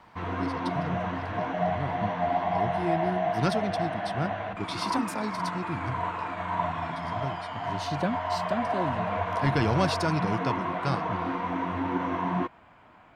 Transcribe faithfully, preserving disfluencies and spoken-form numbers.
여기에서 천재를 발휘하는 것 같거든요. 여기에는 문화적인 차이도 있지만 역시 시장 사이즈 차이도 있는 것 같아요. 제 생각이죠. 그 시장? 시장 사이즈가? 그러니까 영화 시장이 넓다 보니까